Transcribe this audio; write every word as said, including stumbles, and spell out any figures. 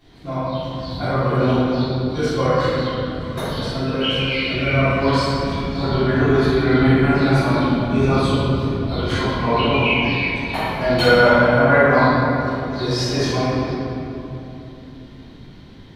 Now I have to remove this part. And then of course what we will do is we will make maintenance on these also. I will show how to do. And uh, right now is this one.